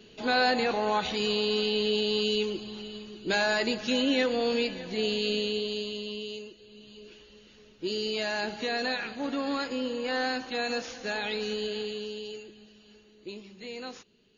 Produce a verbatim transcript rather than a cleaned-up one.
الرحمن الرحيم مالك يوم الدين إياك نعبد وإياك نستعين اهدنا